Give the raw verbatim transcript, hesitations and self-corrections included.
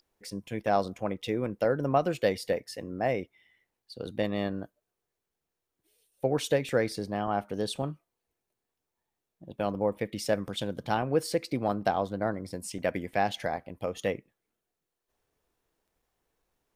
in two thousand twenty-two and third in the Mother's Day Stakes in May. So it's been in four stakes races now after this one. It's been on the board fifty-seven percent of the time with sixty-one thousand earnings in C W Fast Track in Post eight.